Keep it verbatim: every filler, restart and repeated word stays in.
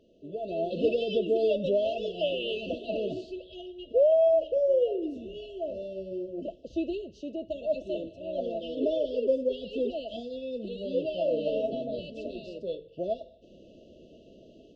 You know, I think it's a brilliant drama. She ate me. She did. She did that. I said, Tyler, no, I've been watching all of it. What?